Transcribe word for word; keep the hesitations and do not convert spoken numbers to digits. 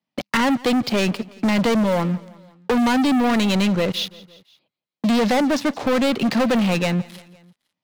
and think tank Monday Morgen, or Monday Morning in English. The event was recorded in Copenhagen.